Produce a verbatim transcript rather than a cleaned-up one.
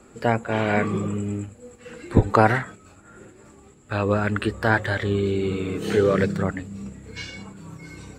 kita akan bongkar bawaan kita dari Brewo Elektronik.